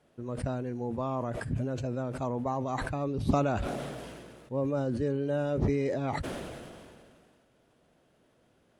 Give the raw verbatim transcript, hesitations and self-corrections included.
المكان المبارك نتذاكر بعض أحكام الصلاة، وما زلنا في أحكام